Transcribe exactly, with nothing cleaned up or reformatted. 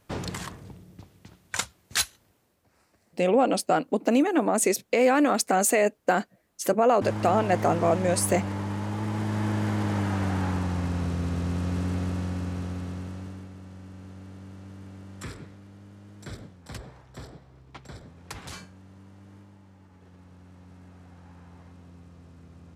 Niin luonnostaan, mutta nimenomaan siis ei ainoastaan se, että sitä palautetta annetaan, vaan myös se,